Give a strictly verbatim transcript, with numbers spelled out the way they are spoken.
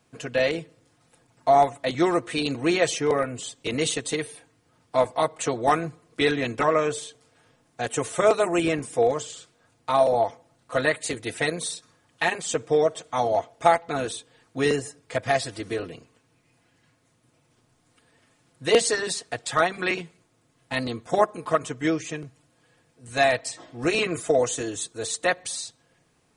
today of a European reassurance initiative of up to one billion dollars uh, to further reinforce our collective defense and support our partners with capacity building. This is a timely and important contribution that reinforces the steps